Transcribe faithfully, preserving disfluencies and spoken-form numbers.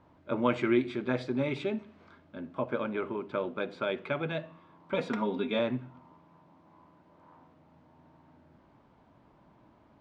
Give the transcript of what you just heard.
And once you reach your destination, then pop it on your hotel bedside cabinet, press and hold again,